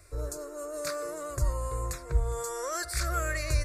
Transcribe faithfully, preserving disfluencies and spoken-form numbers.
छोड़ी